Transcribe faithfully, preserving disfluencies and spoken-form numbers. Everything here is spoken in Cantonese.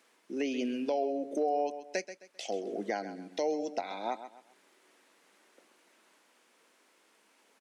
連路過的途人都打